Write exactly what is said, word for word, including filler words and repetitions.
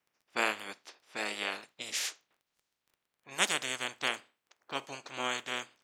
felnőtt fejjel is. Negyed évente kapunk majd